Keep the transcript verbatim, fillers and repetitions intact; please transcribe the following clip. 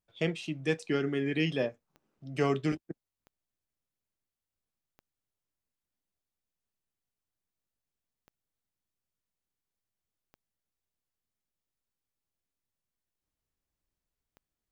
hem şiddet görmeleriyle gördürdük.